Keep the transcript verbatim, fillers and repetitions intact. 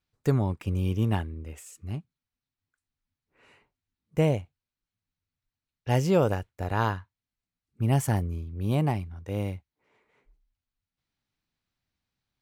てもお気に入りなんですね。で、ラジオだったら皆さんに見えないので、